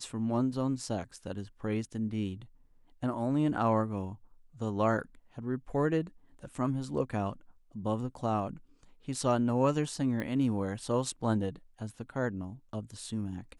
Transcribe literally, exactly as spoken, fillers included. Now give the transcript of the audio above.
from one's own sex that is praised indeed, and only an hour ago the lark had reported that from his lookout above the cloud he saw no other singer anywhere so splendid as the cardinal of the sumac.